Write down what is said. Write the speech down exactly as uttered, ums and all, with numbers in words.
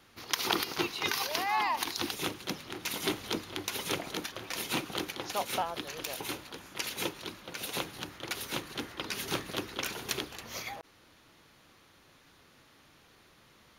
Yeah. It's not bad though, is it?